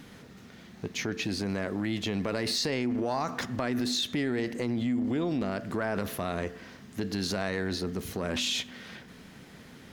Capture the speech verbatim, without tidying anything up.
the churches in that region. But I say, walk by the Spirit, and you will not gratify the desires of the flesh.